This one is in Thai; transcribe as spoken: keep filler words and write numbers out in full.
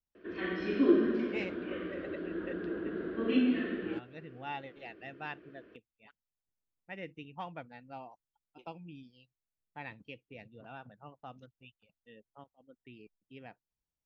ฉันชิบุพวกนี้ค่ะอ๋อก็ถึงว่าเลยอยากได้บ้านที่เราเก็บเนี่ยไม่แต่จริงห้องแบบนั้นเราเราต้องมีผนังเก็บเสียงอยู่แล้วอะเหมือนห้องซ้อมดนตรีอะเออห้องซ้อมดนตรีที่แบบ